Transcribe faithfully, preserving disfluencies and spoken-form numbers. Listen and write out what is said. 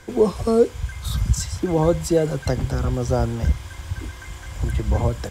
बहुत बहुत ज़्यादा थकदार रमज़ान में, मुझे बहुत